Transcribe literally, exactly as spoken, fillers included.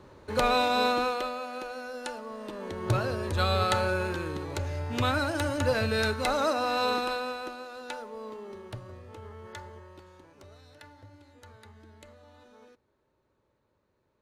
मंगल